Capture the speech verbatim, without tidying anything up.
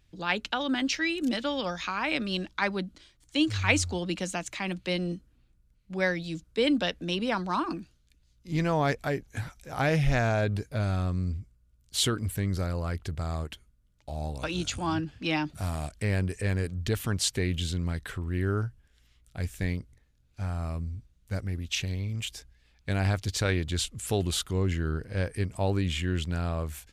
like elementary, middle, or high? I mean, I would think high school because that's kind of been where you've been, but maybe I'm wrong. You know, I I, I had um, certain things I liked about all of oh, each them. one, yeah. Uh, and and at different stages in my career, I think um, that maybe changed. And I have to tell you, just full disclosure, in all these years now of